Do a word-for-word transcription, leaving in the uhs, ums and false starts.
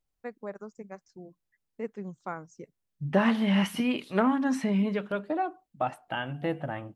recuerdos tengas tú de tu infancia? Dale, así, no, no sé, yo creo que era bastante tranquilo.